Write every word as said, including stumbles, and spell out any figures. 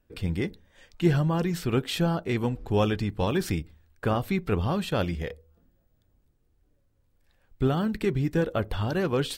रखेंगे कि हमारी सुरक्षा एवं क्वालिटी पॉलिसी काफी प्रभावशाली है। प्लांट के भीतर अठारह वर्ष